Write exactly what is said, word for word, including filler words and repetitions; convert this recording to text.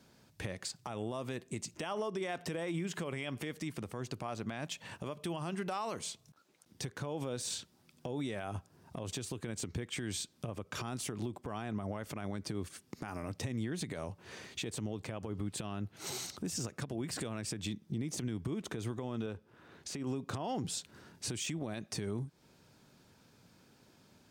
picks. I love it. It's download the app today. Use code Ham fifty for the first deposit match of up to one hundred dollars. Tecovas, oh yeah. I was just looking at some pictures of a concert Luke Bryan, my wife and I went to, I don't know, ten years ago. She had some old cowboy boots on. This is like a couple weeks ago, and I said, you, you need some new boots because we're going to see Luke Combs. So she went to